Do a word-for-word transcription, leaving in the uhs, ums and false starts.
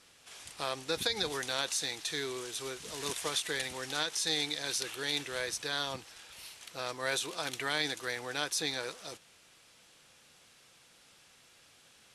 Um, the thing that we're not seeing too is what, a little frustrating. We're not seeing, as the grain dries down, um, or as I'm drying the grain, we're not seeing a, a